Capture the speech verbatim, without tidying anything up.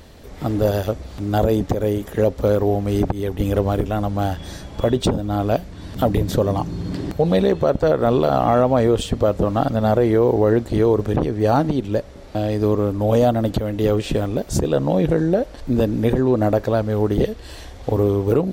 அந்த நரை திரை கிழப்பர் ஓமெய்தி அப்படிங்கிற மாதிரிலாம் நம்ம படித்ததுனால அப்படின்னு சொல்லலாம். உண்மையிலே பார்த்தா நல்லா ஆழமாக யோசித்து பார்த்தோன்னா அந்த நரையோ வழுக்கையோ ஒரு பெரிய வியாதி இல்லை. இது ஒரு நோயாக நினைக்க வேண்டிய அவசியம் இல்லை. சில நோய்களில் இந்த நிகழ்வு நடக்கலாமே ஒழிய ஒரு வெறும்